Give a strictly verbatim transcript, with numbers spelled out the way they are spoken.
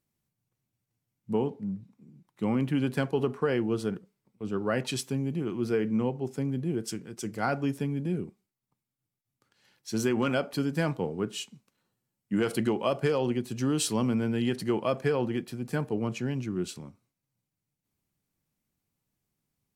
Both going to the temple to pray was a was a righteous thing to do. It was a noble thing to do. It's a it's a godly thing to do. It says they went up to the temple, which you have to go uphill to get to Jerusalem, and then you have to go uphill to get to the temple once you're in Jerusalem.